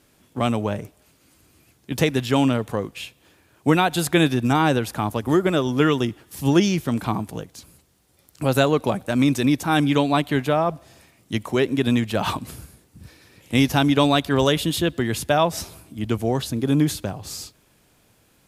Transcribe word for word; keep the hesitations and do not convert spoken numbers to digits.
run away. You take the Jonah approach. We're not just going to deny there's conflict. We're going to literally flee from conflict. What does that look like? That means anytime you don't like your job, you quit and get a new job. Anytime you don't like your relationship or your spouse, you divorce and get a new spouse.